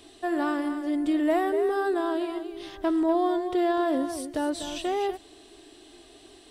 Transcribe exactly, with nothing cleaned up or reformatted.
Allein sind die Lämmerlein, der Mond, der ist das Schiff.